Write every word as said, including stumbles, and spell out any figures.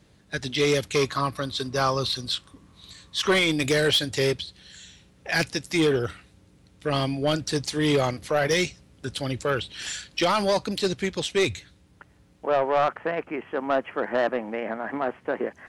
at the J F K conference in Dallas and sc screen the Garrison tapes at the theater from one to three on Friday, the twenty-first. John, welcome to The People Speak. Well, Rock, thank you so much for having me, and I must tell you,